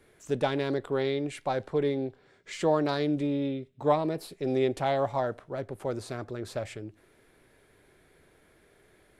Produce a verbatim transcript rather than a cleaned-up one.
the dynamic range by putting Shore ninety grommets in the entire harp right before the sampling session.